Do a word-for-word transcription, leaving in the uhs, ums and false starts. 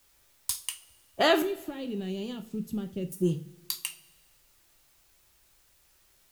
Every Friday na yam yam fruit market day.